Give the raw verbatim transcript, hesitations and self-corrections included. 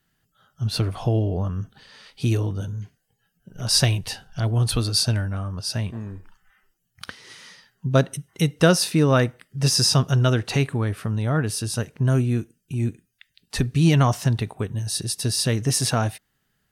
I'm sort of whole and healed and a saint. I once was a sinner, now I'm a saint. Mm. But it, it does feel like this is some another takeaway from the artist. It's like, no, you you to be an authentic witness is to say, this is how I feel.